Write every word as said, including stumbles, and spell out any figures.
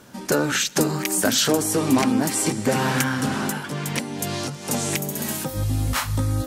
То, что сошел с ума навсегда.